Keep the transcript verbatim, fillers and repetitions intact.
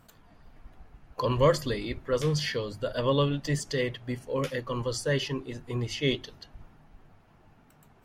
Conversely, presence shows the availability state before a conversation is initiated.